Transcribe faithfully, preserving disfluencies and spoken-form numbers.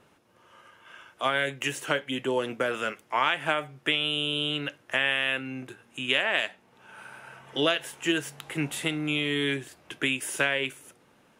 I just hope you're doing better than I have been, and yeah, let's just continue to be safe